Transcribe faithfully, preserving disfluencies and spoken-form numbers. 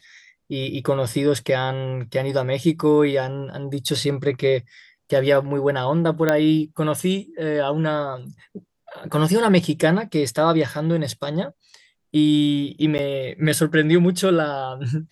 y, y conocidos que han, que han ido a México y han, han dicho siempre que, que había muy buena onda por ahí. Conocí eh, a una, conocí a una mexicana que estaba viajando en España y, y me, me sorprendió mucho la,